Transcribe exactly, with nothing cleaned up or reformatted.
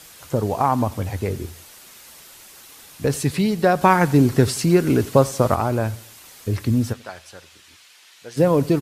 اكثر واعمق من الحكايه دي. بس في ده بعض التفسير اللي اتفسر على الكنيسه بتاعت سردس دي. بس زي ما قلت